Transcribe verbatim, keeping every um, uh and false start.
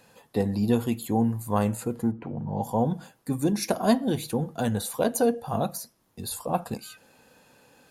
Der Leader-Region Weinviertel-Donauraum gewünschte Einrichtung eines Freizeitparks ist fraglich.